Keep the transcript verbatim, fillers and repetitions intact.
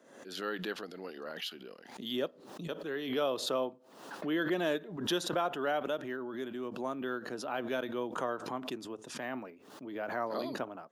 is very different than what you're actually doing. Yep. Yep. There you go. So we are going to, we're just about to wrap it up here. We're going to do a blunder because I've got to go carve pumpkins with the family. We got Halloween oh. coming up.